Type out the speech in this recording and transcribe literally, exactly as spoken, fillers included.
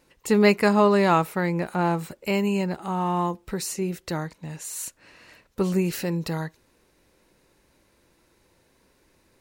to make a holy offering of any and all perceived darkness, belief in darkness.